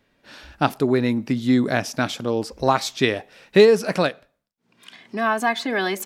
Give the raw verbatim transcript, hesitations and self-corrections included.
after winning the U S Nationals last year. Here's a clip. No, I was actually really